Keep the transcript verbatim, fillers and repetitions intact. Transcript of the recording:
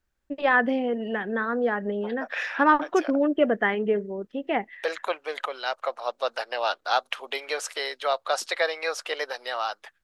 याद है, न, नाम याद नहीं है ना। हम आपको अच्छा। ढूंढ के बताएंगे वो, ठीक है। बिल्कुल बिल्कुल, आपका बहुत बहुत धन्यवाद। आप ढूंढेंगे उसके, जो आप कष्ट करेंगे उसके लिए धन्यवाद।